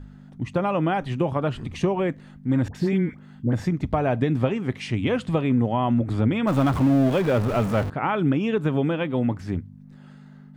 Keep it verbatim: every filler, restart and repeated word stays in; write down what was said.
הוא השתנה לא מעט, יש דור חדש של תקשורת, מנסים, מנסים טיפה לעדן דברים, וכשיש דברים נורא מוגזמים, אז אנחנו, רגע, אז, אז הקהל מאיר את זה ואומר, רגע, הוא מגזים.